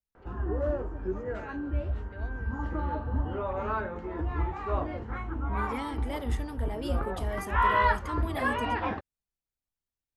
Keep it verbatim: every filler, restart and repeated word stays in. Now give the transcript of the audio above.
Mirá, claro, yo nunca la había escuchado esa, pero están buenas de este tipo.